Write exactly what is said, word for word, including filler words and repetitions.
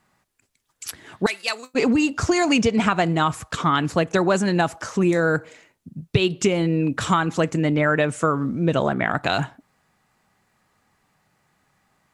Right. Yeah. We, we clearly didn't have enough conflict. There wasn't enough clear baked in conflict in the narrative for Middle America.